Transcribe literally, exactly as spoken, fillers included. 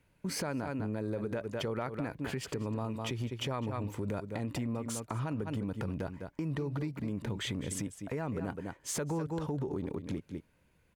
ꯎꯁꯥꯅ ꯉꯜꯂꯕꯗ ꯆꯥꯎꯔꯥꯛꯅ ꯈ꯭ꯔꯤꯁꯇ ꯃꯃꯥꯡ ꯆꯍꯤ ꯆꯥꯝꯃ ꯍꯨꯝꯐꯨꯗ ꯑꯦꯟꯇꯤꯃꯛꯁ ꯑꯍꯥꯟꯕꯒꯤ ꯃꯇꯝꯗ ꯏꯟꯗꯣ ꯒ꯭ꯔꯤꯛ ꯅꯤꯡꯊꯧꯁꯤꯡ ꯑꯁꯤ ꯑꯌꯥꯝꯕꯅ ꯁꯒꯣꯜ ꯊꯧꯕ ꯑꯣꯏꯅ ꯎꯠꯂꯤ꯫